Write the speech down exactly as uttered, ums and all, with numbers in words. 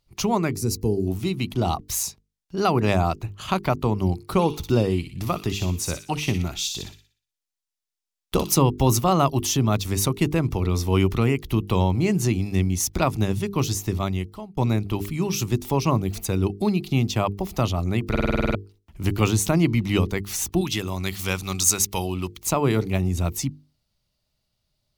członek zespołu Vivik Labs, laureat hackathonu Codeplay dwa tysiące osiemnaście. To, co pozwala utrzymać wysokie tempo rozwoju projektu, to między innymi sprawne wykorzystywanie komponentów już wytworzonych w celu uniknięcia powtarzalnej pracy. Wykorzystanie bibliotek współdzielonych wewnątrz zespołu lub całej organizacji